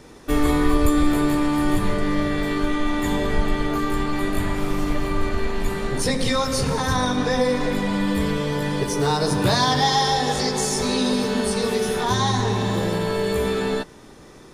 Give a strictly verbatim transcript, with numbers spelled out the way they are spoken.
Take your time, babe. It's not as bad as it seems. You'll be fine.